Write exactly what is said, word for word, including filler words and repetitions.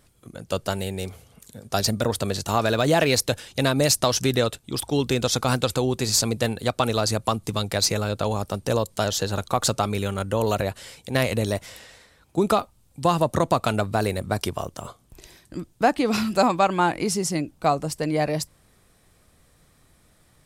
tota niin, niin, tai sen perustamisesta haaveileva järjestö. Ja nämä mestausvideot, just kuultiin tuossa kahdentoista uutisissa, miten japanilaisia panttivankeja siellä on, jota uhataan telottaa, jos ei saada kaksisataa miljoonaa dollaria ja näin edelleen. Kuinka vahva propagandan väline väkivalta on? Väkivalta on varmaan ISISin kaltaisten järjestöjen